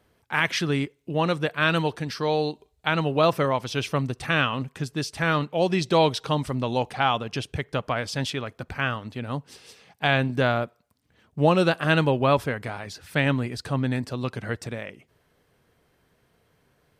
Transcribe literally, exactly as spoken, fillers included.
actually one of the animal control, animal welfare officers from the town, because this town, all these dogs come from the locale. They're just picked up by essentially like the pound, you know? And uh, one of the animal welfare guys' family is coming in to look at her today.